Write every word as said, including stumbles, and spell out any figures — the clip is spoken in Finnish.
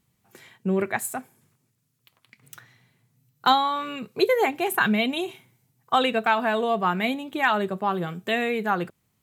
nurkassa. Um, miten teidän kesä meni? Oliko kauhean luovaa meininkiä? Oliko paljon töitä? Oliko